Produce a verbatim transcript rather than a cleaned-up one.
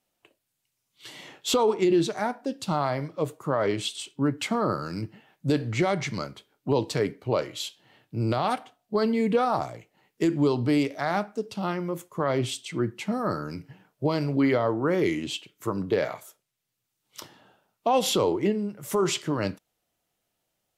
So it is at the time of Christ's return that judgment will take place, not when you die. It will be at the time of Christ's return when we are raised from death. Also, in First Corinthians,